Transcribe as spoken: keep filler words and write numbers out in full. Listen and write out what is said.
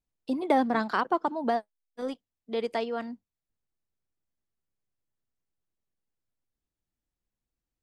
Ini dalam rangka apa kamu balik dari Taiwan?